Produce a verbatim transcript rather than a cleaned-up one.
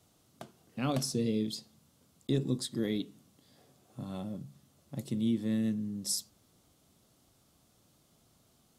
Now it's saved. It looks great. Uh, I can even